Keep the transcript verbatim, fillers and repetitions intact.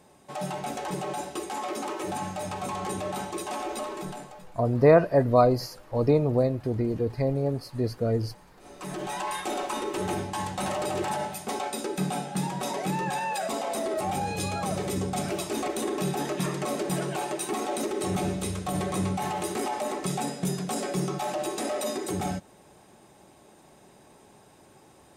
On their advice, Odin went to the Ruthenians disguised.